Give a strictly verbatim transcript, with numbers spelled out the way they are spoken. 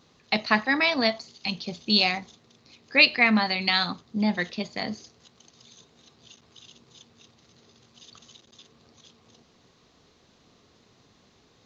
I pucker my lips and kiss the air. Great-grandmother now never kisses.